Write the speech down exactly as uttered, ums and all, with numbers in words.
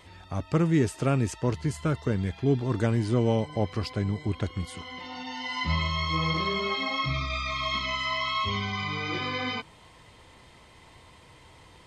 a prvi je strani sportista kojem je klub organizovao oproštajnu utakmicu.